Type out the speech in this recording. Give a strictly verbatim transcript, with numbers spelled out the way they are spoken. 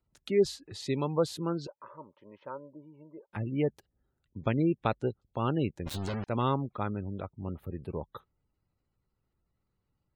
کِس سیمبِس منٛز اَہَم چھِ نِشاندِہی ہٕنٛدِ اہلِیت بنیے پتہٕ پانے تٔمۍ سٕنٛزن تمام کامٮ۪ن ہُنٛد اکھ منفرد رۄخ۔